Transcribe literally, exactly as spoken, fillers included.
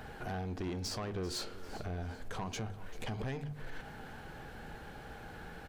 and the Insiders uh, Karcher campaign.